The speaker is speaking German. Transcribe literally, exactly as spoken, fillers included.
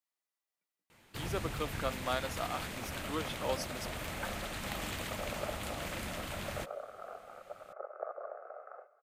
Dieser Begriff kann meines Erachtens durchaus missbraucht werden.